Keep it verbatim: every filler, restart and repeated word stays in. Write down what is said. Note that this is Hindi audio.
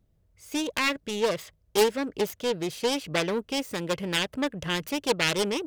सी आर पी एफ एवं इसके विशेष बलों के संगठनात्मक ढांचे के बारे में